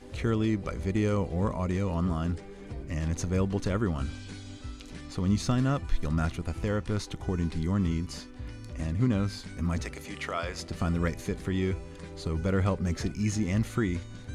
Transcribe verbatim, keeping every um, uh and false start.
securely by video or audio online, and it's available to everyone. So when you sign up, you'll match with a therapist according to your needs, and who knows, it might take a few tries to find the right fit for you, so BetterHelp makes it easy and free